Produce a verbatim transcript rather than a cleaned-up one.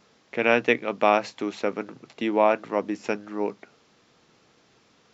can I take a bus to seventy one Robinson Road